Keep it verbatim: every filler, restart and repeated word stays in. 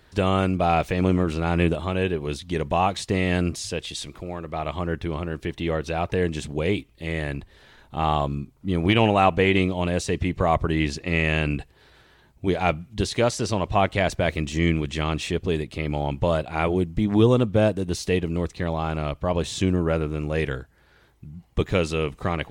done by family members and I knew that hunted. It was get a box stand, set you some corn about one hundred to one hundred fifty yards out there, and just wait. And um, you know, we don't allow baiting on S A P properties, and we I discussed this on a podcast back in June with John Shipley that came on. But I would be willing to bet that the state of North Carolina, probably sooner rather than later, because of chronic